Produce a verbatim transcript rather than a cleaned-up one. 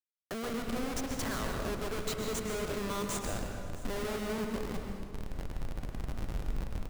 And when he came to the town over which he was made a master, no one knew him.